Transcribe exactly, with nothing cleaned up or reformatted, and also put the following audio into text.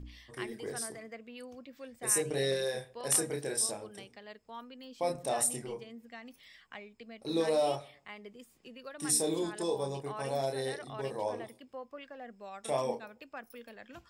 Anche and this one has questo. another beautiful È saree and sempre, è superb sempre and superb ఉన్నాయి interessante. Colour combinations కానీ Fantastico. Designs కానీ ultimate ఉన్నాయి. Allora and this ఇది కూడా ti మనకి చాలా saluto, vado a బాగుంది. Orange preparare colour il orange borrolo. Colour కి పర్పుల్ కలర్ బార్డర్ వచ్చింది Ciao. కాబట్టి పర్పుల్ కలర్ లో